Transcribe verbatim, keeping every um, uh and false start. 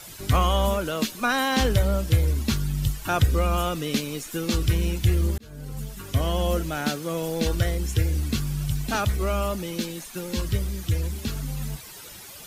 All of my loving I promise to give you. All my romancing I promise to give you.